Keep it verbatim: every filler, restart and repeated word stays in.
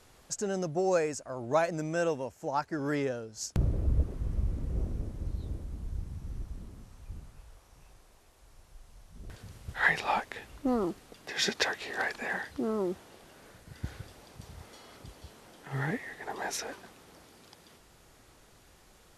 Justin and the boys are right in the middle of a flock of Rios. All right, look. Mm. There's a turkey right there. Mm. All right, you're gonna miss it.